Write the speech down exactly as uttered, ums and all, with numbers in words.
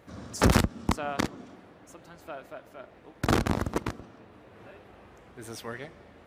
It's, uh, sometimes for, for, for oh. Is this working?